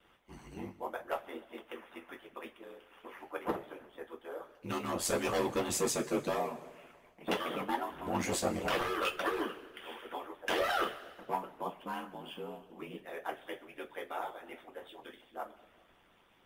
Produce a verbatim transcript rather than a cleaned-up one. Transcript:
Bon, ben alors, c'est ces petites briques, vous connaissez cet auteur? Non, non, Samira, vous connaissez cet auteur? Bonjour Samira. Bonjour Samira. Bonsoir, bonjour. Oui, euh, Alfred Louis de Prémar, Les fondations de l'islam.